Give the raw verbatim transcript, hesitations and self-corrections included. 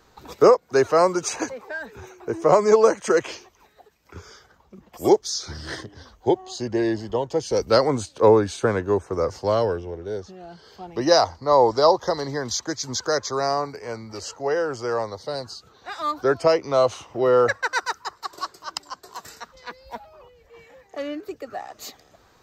Oh, they found the they found, they found the electric. Whoops. Whoopsie daisy. Don't touch that. That one's always trying to go for that flower is what it is. Yeah, funny. But yeah, no, they'll come in here and scritch and scratch around, and the squares there on the fence, uh-oh. They're tight enough where... I didn't think of that.